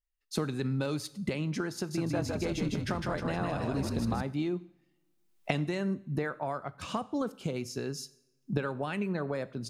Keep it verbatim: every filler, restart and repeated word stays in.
sort of the most dangerous of the investigations of Trump right now, at least in my view. And then there are a couple of cases that are winding their way up to the